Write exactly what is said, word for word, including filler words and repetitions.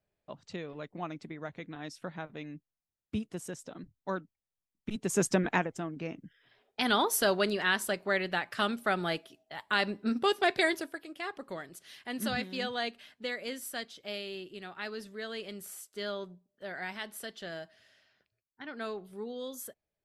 too, like wanting to be recognized for having beat the system or beat the system at its own game. And also when you ask, like, where did that come from? Like, I'm both my parents are freaking Capricorns. And so mm-hmm. I feel like there is such a, you know, I was really instilled, or I had such a, I don't know, rules